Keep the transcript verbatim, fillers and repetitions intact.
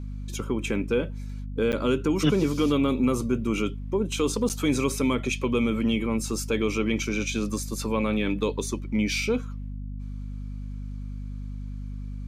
trochę ucięty, ale to łóżko nie wygląda na, na zbyt duże. Powiedz, czy osoba z twoim wzrostem ma jakieś problemy wynikające z tego, że większość rzeczy jest dostosowana, nie wiem, do osób niższych?